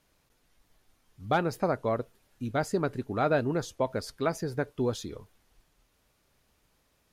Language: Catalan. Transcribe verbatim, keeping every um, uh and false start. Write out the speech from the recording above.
Van estar d'acord i va ser matriculada en unes poques classes d'actuació.